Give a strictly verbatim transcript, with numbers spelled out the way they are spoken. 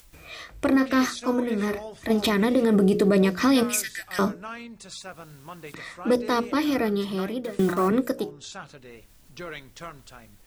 Pernahkah kau mendengar rencana dengan begitu banyak hal yang bisa gagal? Betapa herannya Harry dan Ron ketika